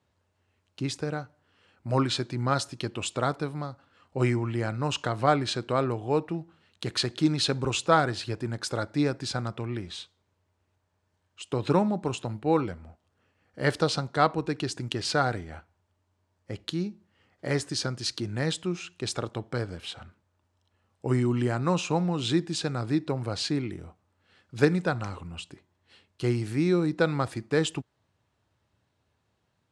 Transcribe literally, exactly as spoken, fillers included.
Κι ύστερα, μόλις ετοιμάστηκε το στράτευμα, ο Ιουλιανός καβάλισε το άλογό του και ξεκίνησε μπροστάρης για την εκστρατεία της Ανατολής. Στο δρόμο προς τον πόλεμο έφτασαν κάποτε και στην Κεσάρια. Εκεί έστησαν τις σκηνές τους και στρατοπέδευσαν. Ο Ιουλιανός όμως ζήτησε να δει τον Βασίλειο. Δεν ήταν άγνωστοι και οι δύο ήταν μαθητές του